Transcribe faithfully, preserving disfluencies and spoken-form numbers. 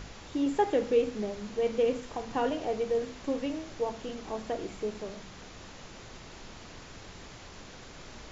he is such a brave man when there is compelling evidence proving walking outside is safer.